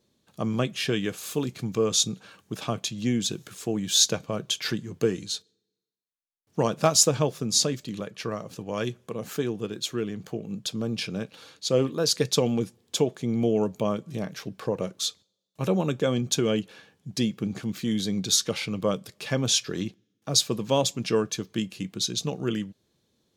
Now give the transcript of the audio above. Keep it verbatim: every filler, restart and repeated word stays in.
and make sure you're fully conversant with how to use it before you step out to treat your bees. Right, that's the health and safety lecture out of the way, but I feel that it's really important to mention it. So let's get on with talking more about the actual products. I don't want to go into a deep and confusing discussion about the chemistry, as for the vast majority of beekeepers it's not really